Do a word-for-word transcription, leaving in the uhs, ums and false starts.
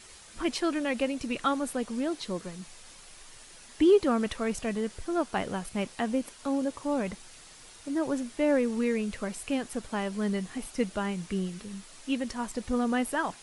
My children are getting to be almost like real children. B dormitory started a pillow fight last night of its own accord, and though it was very wearying to our scant supply of linen, I stood by and beamed, and even tossed a pillow myself.